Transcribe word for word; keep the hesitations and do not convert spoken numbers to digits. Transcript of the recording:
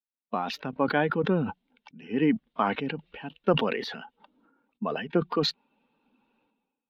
Pasta पकाएको त धेरै पाकेर फ्यात्त परेछ। मलाई त कस